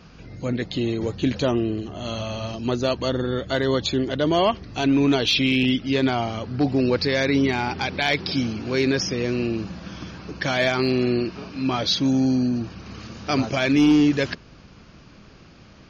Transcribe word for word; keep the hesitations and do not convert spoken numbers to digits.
wanda ke wakiltan uh, mazaɓar arewacin Adamawa. An nuna shi yana bugun wata yarinya a ɗaki wai na sayan kayan masu amfani da